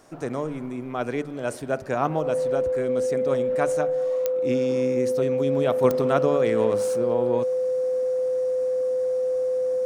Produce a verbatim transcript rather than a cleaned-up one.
¿no? En, en Madrid, en la ciudad que amo, la ciudad que me siento en casa, y estoy muy, muy afortunado y os, os